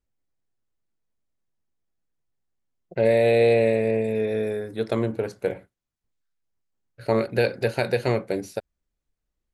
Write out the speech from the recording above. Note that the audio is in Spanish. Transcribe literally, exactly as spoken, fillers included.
Eh, yo también, pero espera. Déjame, de- deja- déjame pensar.